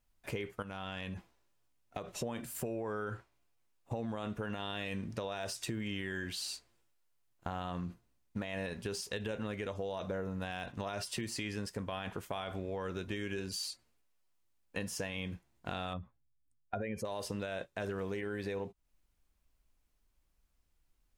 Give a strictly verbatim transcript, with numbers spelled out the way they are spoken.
K per nine, a point four home run per nine the last two years. Um, man, it just it doesn't really get a whole lot better than that. The last two seasons combined for five WAR. The dude is insane. Uh, I think it's awesome that as a reliever he's able to